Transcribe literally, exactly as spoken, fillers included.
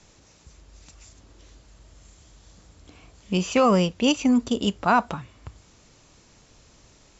веселые песенки и папа